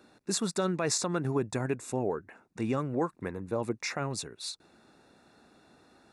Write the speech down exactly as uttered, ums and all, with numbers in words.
This was done by someone who had darted forward, the young workman in velvet trousers.